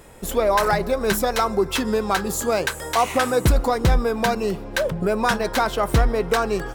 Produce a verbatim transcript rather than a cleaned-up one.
Swear, alright, them is a lambo chimney, mammy swear. Up me take on me money. Me man the cash off from me Donny.